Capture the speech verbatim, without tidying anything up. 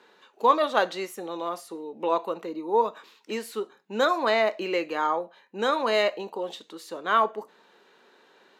Como eu já disse no nosso bloco anterior, isso não é ilegal, não é inconstitucional, porque